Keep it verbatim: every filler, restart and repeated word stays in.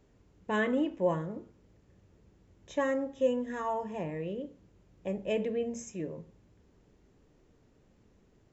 Bani Buang, Chan Keng Howe Harry, and Edwin Siew.